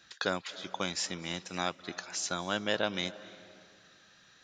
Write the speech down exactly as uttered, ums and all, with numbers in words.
campo de conhecimento na aplicação é meramente